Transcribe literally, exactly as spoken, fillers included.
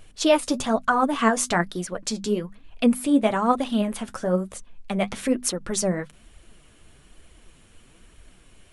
She has to tell all the house darkies what to do, and see that all the hands have clothes, and that the fruits are preserved.